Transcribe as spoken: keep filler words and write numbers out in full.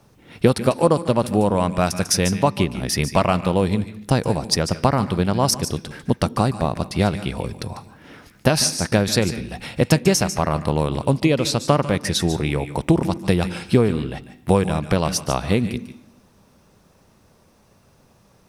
jotka odottavat vuoroaan päästäkseen vakinaisiin parantoloihin tai ovat sieltä parantuvina lasketut, mutta kaipaavat jälkihoitoa. Tästä käy selville, että kesäparantoloilla on tiedossa tarpeeksi suuri joukko turvatteja, joille voidaan pelastaa henki.